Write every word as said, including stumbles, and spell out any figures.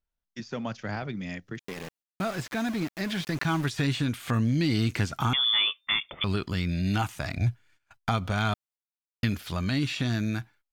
you so much for having me. I appreciate it. Well, it's going to be an interesting conversation for me because I know absolutely nothing about inflammation